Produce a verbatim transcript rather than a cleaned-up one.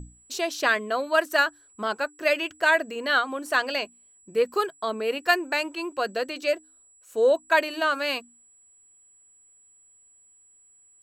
एकुणशे श्याण्णव वर्सा म्हाका क्रेडिट कार्ड दिना म्हूण सांगलें देखून अमेरिकन बँकिंग पद्दतीचेर फोग काडिल्लो हांवें.